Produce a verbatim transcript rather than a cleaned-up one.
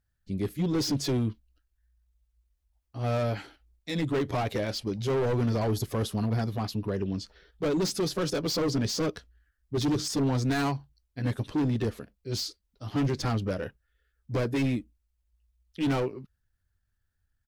If you listen to uh, any great podcast, but Joe Rogan is always the first one. I'm going to have to find some greater ones. But listen to his first episodes and they suck. But you listen to the ones now and they're completely different. It's a hundred times better. But the, you know,